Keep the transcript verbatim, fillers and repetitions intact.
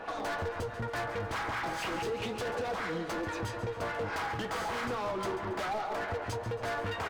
So they can better leave it, because we now look back.